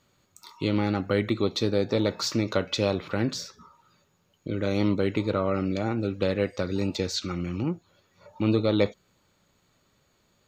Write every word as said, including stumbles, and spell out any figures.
ఏమైనా బయటికి వచ్చేదైతే లెగ్స్ని కట్ చేయాలి ఫ్రెండ్స్. ఇక్కడ ఏం బయటికి రావడం లే, అందుకు డైరెక్ట్ తగిలించేస్తున్నాం మేము. ముందుగా లెఫ్ట్